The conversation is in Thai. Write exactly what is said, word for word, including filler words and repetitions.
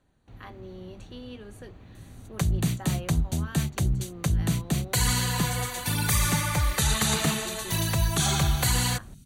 อันนี้ที่รู้สึกหงุดหงิดใจเพราะว่าจริงๆแล้ว